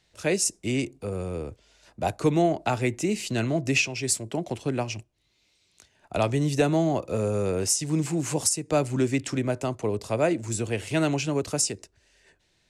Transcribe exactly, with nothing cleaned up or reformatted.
presse et euh, bah, comment arrêter finalement d'échanger son temps contre de l'argent. Alors bien évidemment, euh, si vous ne vous forcez pas à vous lever tous les matins pour aller au travail, vous n'aurez rien à manger dans votre assiette.